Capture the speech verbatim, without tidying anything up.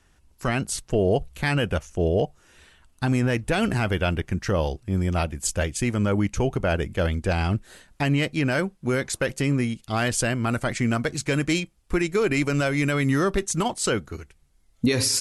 France four, Canada four. I mean, they don't have it under control in the United States, even though we talk about it going down. And yet, you know, we're expecting the I S M manufacturing number is going to be pretty good, even though, you know, in Europe, it's not so good. Yes,